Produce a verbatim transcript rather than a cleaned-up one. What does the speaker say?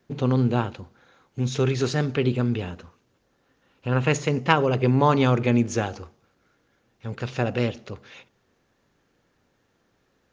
non dato, un sorriso sempre ricambiato. È una festa in tavola che Moni ha organizzato. È un caffè all'aperto.